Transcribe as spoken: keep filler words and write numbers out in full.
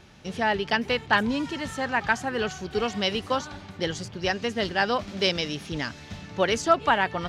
La provincia de Alicante también quiere ser la casa de los futuros médicos de los estudiantes del grado de Medicina. Por eso, para conocer